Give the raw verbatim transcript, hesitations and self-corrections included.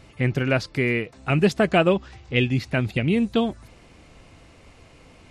entre las que han destacado el distanciamiento